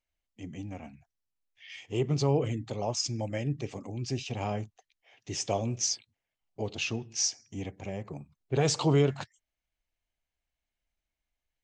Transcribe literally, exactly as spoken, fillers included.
im Inneren. Ebenso hinterlassen Momente von Unsicherheit, Distanz oder Schutz ihre Prägung. Tedesco wirkt